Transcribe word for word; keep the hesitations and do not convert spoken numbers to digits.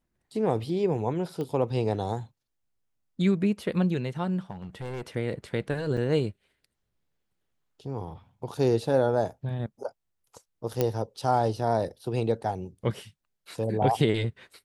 จริงเหรอพี่ผมว่ามันคือคนละเพลงกันนะ You Be Tra- มันอยู่ในท่อนของ Tra Tra Traitor เลยจริงเหรอโอเคใช่แล้วแหละใช่โอเคครับใช่ใช่คือเพลงเดียวกันโอเคเจอละโอเค